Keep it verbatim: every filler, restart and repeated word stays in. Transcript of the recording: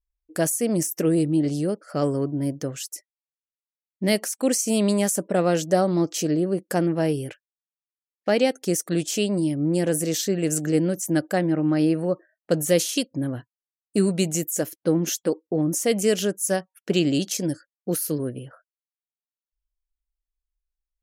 Косыми струями льет холодный дождь. На экскурсии меня сопровождал молчаливый конвоир. В порядке исключения мне разрешили взглянуть на камеру моего подзащитного и убедиться в том, что он содержится в приличных условиях.